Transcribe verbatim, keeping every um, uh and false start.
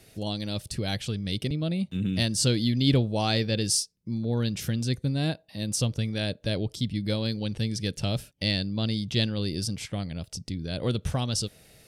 long enough to actually make any money. Mm-hmm. And so you need a why that is more intrinsic than that, and something that that will keep you going when things get tough. And money generally isn't strong enough to do that, or the promise of